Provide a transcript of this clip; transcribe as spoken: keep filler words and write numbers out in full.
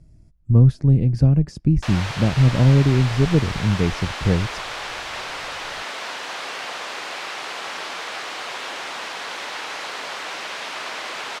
mostly exotic species that have already exhibited invasive traits.